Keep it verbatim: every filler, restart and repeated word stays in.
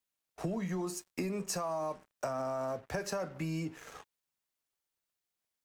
who use inter uh, peta B